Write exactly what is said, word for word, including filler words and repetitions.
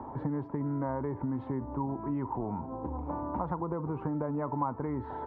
είναι στην ρύθμιση του ήχου. Μας ακούτε από τους ενενήντα εννέα κόμμα τρία